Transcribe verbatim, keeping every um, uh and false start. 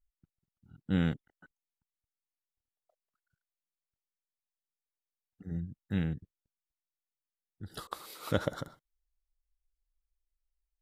Mh. Mh, mh.